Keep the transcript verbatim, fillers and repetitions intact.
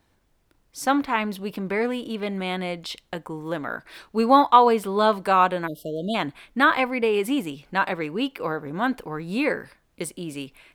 Sometimes we can barely even manage a glimmer. We won't always love God and our fellow man. Not every day is easy. Not every week or every month or year is easy.